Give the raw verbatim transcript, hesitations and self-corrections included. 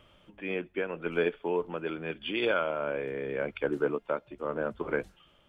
nel piano delle forme dell'energia e anche a livello tattico l'allenatore